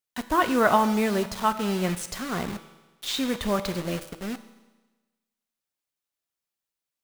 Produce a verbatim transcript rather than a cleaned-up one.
"I thought you were all merely talking against time," she retorted evasively.